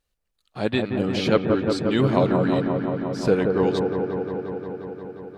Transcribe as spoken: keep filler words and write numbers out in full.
I didn't know shepherds knew how to read, said a girl's